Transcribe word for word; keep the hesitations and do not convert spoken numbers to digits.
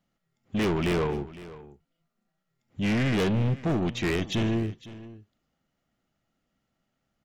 六六，愚人不觉知。